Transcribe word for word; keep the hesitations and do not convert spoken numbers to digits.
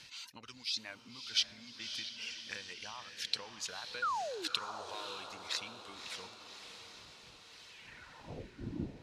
Aber du musst ihnen möglichst gleich wieder äh, ja, Vertrauen ins Leben, Vertrauen haben in deine Kinder, weil ich glaube,